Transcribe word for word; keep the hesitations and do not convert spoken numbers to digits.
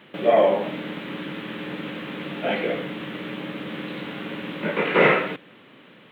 So, thank you.